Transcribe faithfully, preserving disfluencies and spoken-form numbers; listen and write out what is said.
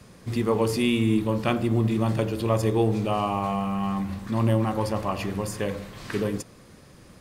Così con tanti punti di vantaggio sulla seconda non è una cosa facile, forse credo